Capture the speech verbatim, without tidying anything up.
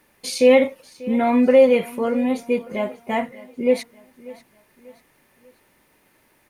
cert nombre de formes de tractar les coses.